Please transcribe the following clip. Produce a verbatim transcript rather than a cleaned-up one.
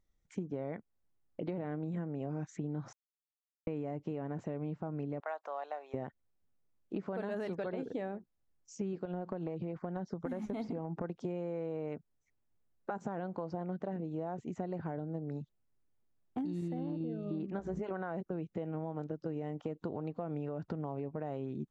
bachiller, ellos eran mis amigos así, no sé, creía que iban a ser mi familia para toda la vida. Y fue Con una los del súper, colegio. sí, con los de colegio, y fue una súper decepción porque pasaron cosas en nuestras vidas y se alejaron de mí. ¿En Y serio? no sé si alguna vez tuviste en un momento de tu vida en que tu único amigo es tu novio por ahí